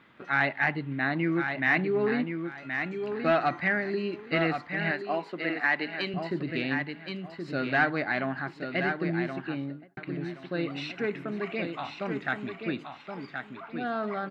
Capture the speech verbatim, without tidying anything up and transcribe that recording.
I added manual, I manually, manually, manually, but apparently it is apparently it has also been added into the game, added into the so game. that way I don't have to so edit the music in. I can just play it straight from the game. Oh, don't attack me, please. Don't attack me, please.